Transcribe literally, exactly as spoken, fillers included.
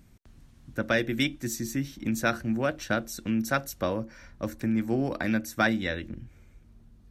Dabei bewegte sie sich in Sachen Wortschatz und Satzbau auf dem Niveau einer Zweijährigen.